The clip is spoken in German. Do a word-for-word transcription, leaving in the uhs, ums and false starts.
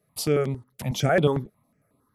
Entscheidung,